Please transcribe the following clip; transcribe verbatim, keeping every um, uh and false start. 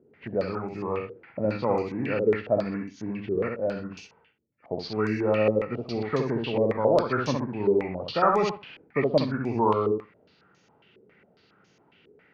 together. We'll do a, an anthology. Uh, there's kind of a neat theme to it, and hopefully uh, this will showcase a lot of our work. There's some people who are a little more established, but some people who are